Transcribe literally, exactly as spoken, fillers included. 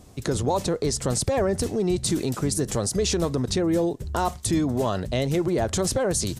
Because water is transparent, we need to increase the transmission of the material up to one, and here we have transparency.